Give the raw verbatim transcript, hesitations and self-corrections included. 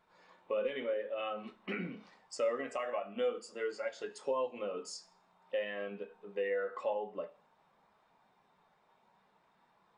But anyway, um, so we're going to talk about notes. There's actually twelve notes, and they're called like